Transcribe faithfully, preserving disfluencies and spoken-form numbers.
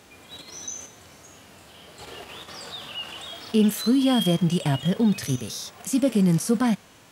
Im Frühjahr werden die Erpel umtriebig. Sie beginnen zu balzen.